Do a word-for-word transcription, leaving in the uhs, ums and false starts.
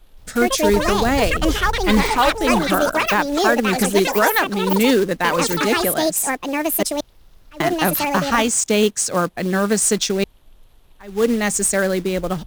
her truth away and helping her, that part of me, because the grown-up me knew that that was ridiculous. Or a nervous situation. Of a high stakes or a nervous situation, I wouldn't necessarily be able to